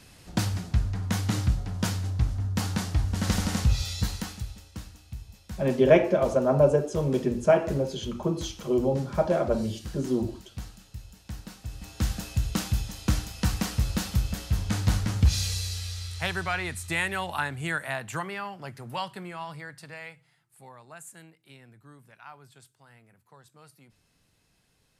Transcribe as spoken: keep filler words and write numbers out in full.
Eine direkte Auseinandersetzung mit den zeitgenössischen Kunstströmungen hat er aber nicht gesucht. Hey everybody, it's Daniel. I'm here at Drumeo. I'd like to welcome you all here today for a lesson in the groove that I was just playing, and of course most of you